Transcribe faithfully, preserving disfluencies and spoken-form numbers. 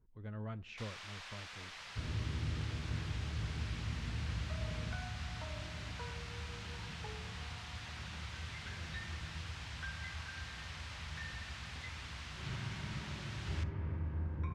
We're going to run short, most likely.